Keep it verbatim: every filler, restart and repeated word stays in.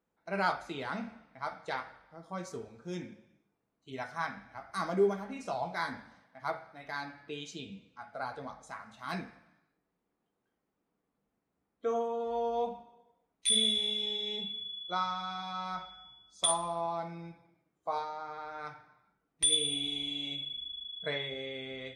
ระดับเสียงนะครับจะค่อยๆสูงขึ้นทีละขั้นครับอ่ะมาดูบรรทัดที่สองกันนะครับในการตีฉิ่งอัตราจังหวะสามชั้นโดทีลาซอนฟามีเร